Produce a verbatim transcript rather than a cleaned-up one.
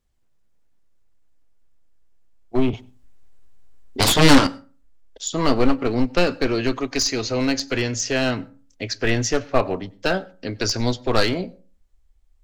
Uy, es una, es una buena pregunta, pero yo creo que sí, o sea, una experiencia, experiencia favorita, empecemos por ahí.